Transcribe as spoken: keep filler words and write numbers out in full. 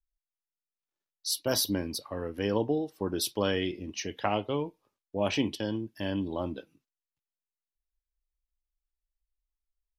Specimens are available for display in Chicago, Washington, and London.